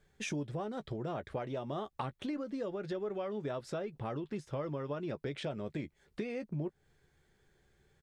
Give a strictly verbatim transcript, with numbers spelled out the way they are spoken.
શોધવાના થોડા અઠવાડિયામાં આટલી બધી અવરજવરવાળું વ્યાવસાયિક ભાડુતી સ્થળ મળવાની અપેક્ષા નહોતી. તે એક મોટ